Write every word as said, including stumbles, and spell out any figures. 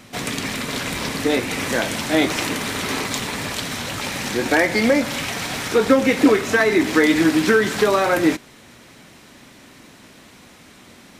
Okay, got it. Thanks. You're thanking me? Look, don't get too excited, Fraser. The jury's still out on this.